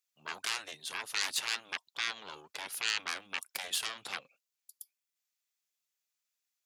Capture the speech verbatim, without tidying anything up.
某間連鎖快餐麥當勞嘅花名麥記相同。